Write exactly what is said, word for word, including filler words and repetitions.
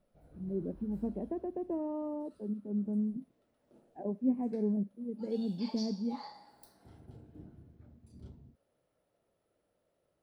هيبقى في مفاجأة تا تا تا تا تن تن تن أو في حاجة رومانسية تلاقي مزيكا هادية.